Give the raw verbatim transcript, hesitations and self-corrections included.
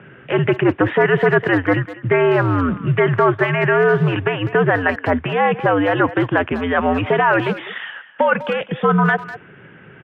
el decreto cero cero tres del, de, del dos de enero de dos mil veinte, o sea, en la alcaldía de Claudia López, la que me llamó miserable, porque son unas